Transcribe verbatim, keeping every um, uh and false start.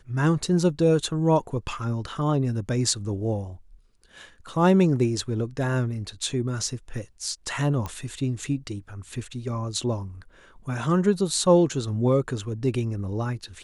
Mountains of dirt and rock were piled high near the base of the wall. Climbing these, we looked down into two massive pits, ten or fifteen feet deep and fifty yards long, where hundreds of soldiers and workers were digging in the light of